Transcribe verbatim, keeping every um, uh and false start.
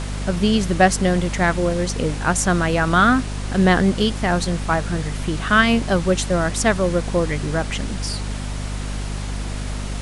Of these, the best known to travelers is Asamayama, a mountain eight thousand five hundred feet high, of which there are several recorded eruptions.